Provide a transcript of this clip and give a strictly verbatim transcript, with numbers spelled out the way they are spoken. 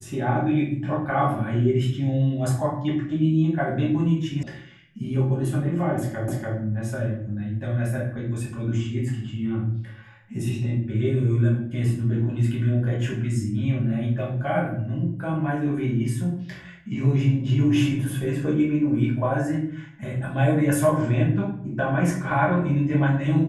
e, e trocava. Aí eles tinham umas coquinhas pequenininhas, cara, bem bonitinhas. E eu colecionei várias, cara, cara, nessa época, né? Então, nessa época aí que você falou do Cheetos, que tinha esses temperos, eu lembro que tinha esse do Baconito que vinha um ketchupzinho, né? Então, cara, nunca mais eu vi isso. E hoje em dia o Cheetos fez foi diminuir quase, é, a maioria é só vento e tá mais caro e não tem mais nenhum